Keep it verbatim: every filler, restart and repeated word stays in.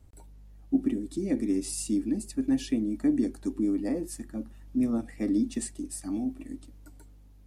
Упреки и агрессивность в отношении к объекту появляются как меланхолические самоупреки.